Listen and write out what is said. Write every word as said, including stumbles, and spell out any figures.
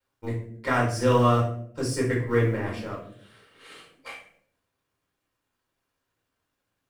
Godzilla Pacific Rim mashup.